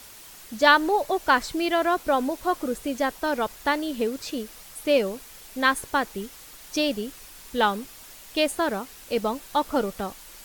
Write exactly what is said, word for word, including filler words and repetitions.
ଜାମ୍ମୁ ଓ କାଶ୍ମୀରର ପ୍ରମୁଖ କୃଷିଜାତ ରପ୍ତାନି ହେଉଛି ସେଓ, ନାସ୍ପାତି, ଚେରି, ପ୍ଲମ୍, କେଶର ଏବଂ ଅଖରୋଟ ।